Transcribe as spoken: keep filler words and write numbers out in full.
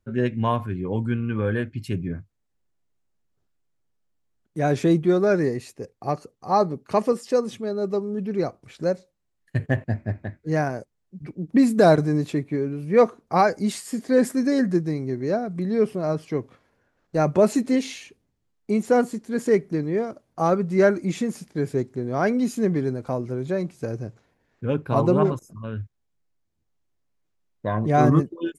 direkt mahvediyor. O gününü böyle piç ediyor. Ya şey diyorlar ya işte ak- abi kafası çalışmayan adamı müdür yapmışlar. Ya d- biz derdini çekiyoruz. Yok a, iş stresli değil dediğin gibi ya. Biliyorsun az çok. Ya basit iş insan stresi ekleniyor. Abi diğer işin stresi ekleniyor. Hangisini birine kaldıracaksın ki zaten? Ya Adamı kaldıramazsın abi. Yani ömür yani boyu